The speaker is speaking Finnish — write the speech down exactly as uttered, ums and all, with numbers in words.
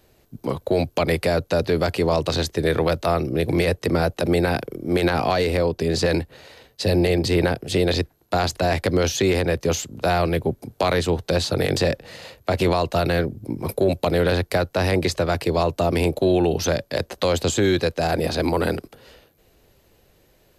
kumppani käyttäytyy väkivaltaisesti, niin ruvetaan niin kuin miettimään, että minä, minä aiheutin sen, sen niin siinä, siinä sitten päästään ehkä myös siihen, että jos tämä on niin kuin parisuhteessa, niin se väkivaltainen kumppani yleensä käyttää henkistä väkivaltaa, mihin kuuluu se, että toista syytetään ja semmoinen